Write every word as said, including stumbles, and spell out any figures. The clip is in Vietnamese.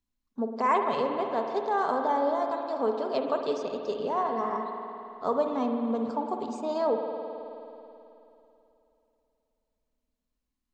Một cái mà em rất là thích á, ở đây á, giống như hồi trước em có chia sẻ chị á, là ở bên này mình không có bị sale.